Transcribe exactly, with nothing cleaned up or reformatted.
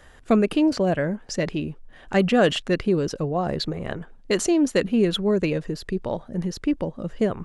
"From the king's letter," said he, "I judged that he was a wise man. It seems that he is worthy of his people, and his people of him.